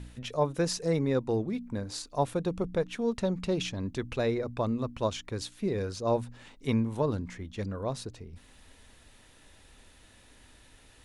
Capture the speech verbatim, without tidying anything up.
of this amiable weakness offered a perpetual temptation to play upon Laploshka's fears of involuntary generosity.